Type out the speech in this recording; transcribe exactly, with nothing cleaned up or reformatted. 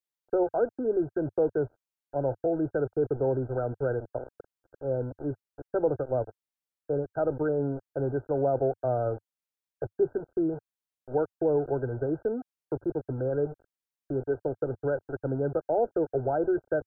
So our team has been focused on a whole new set of capabilities around threat intelligence, and there's several different levels. And it's how to bring an additional level of efficiency, workflow organization for people to manage the additional set of threats that are coming in, but also a wider set